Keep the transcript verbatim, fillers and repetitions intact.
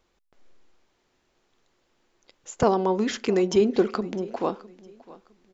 стала малышкиной день только буква